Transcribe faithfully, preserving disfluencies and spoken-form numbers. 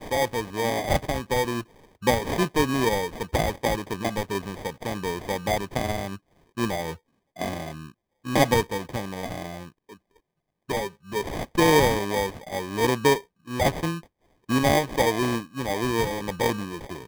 Started, uh, I think thirty, but she took me a surprise party because my birthday's in September, so by the time, you know, um, my birthday came around, the, the store was a little bit lessened, you know, so we, you know, we were in the baby this year.